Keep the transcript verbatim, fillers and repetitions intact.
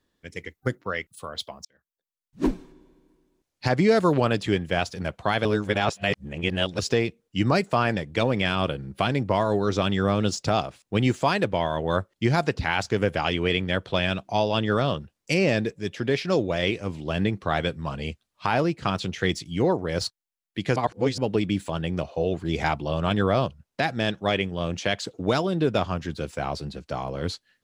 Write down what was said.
I'm going to take a quick break for our sponsor. Have you ever wanted to invest in the privately real estate? You might find that going out and finding borrowers on your own is tough. When you find a borrower, you have the task of evaluating their plan all on your own. And the traditional way of lending private money highly concentrates your risk because you'll probably be funding the whole rehab loan on your own. That meant writing loan checks well into the hundreds of thousands of dollars,